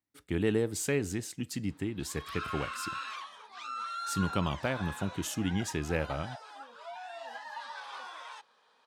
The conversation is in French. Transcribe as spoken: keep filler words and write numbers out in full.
que l'élève saisisse l'utilité de cette rétroaction. Si nos commentaires ne font que souligner ces erreurs,